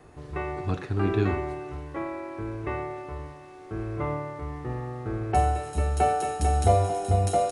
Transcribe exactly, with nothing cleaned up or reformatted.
What can we do?